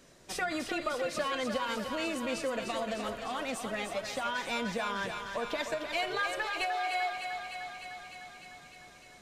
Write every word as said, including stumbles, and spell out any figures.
Make sure you keep up with Sean and John. Please be sure to follow them on, on Instagram at Sean and John, or catch them in Las Vegas.